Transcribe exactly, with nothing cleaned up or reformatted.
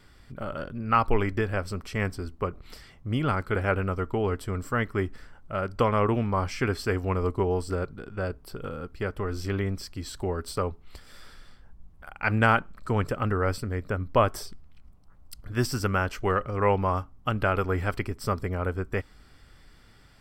uh, Napoli did have some chances, but Milan could have had another goal or two, and frankly, uh, Donnarumma should have saved one of the goals that that uh, Piotr Zielinski scored. So I'm not going to underestimate them, but this is a match where Roma undoubtedly have to get something out of it. They